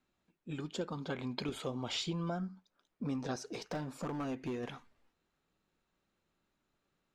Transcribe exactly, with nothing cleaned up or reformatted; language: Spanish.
Lucha contra el intruso Machine Man mientras está en forma de piedra.